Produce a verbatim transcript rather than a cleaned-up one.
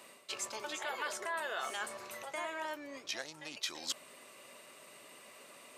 Extend Have you got mascara? No. They're, um... Jane Meachel's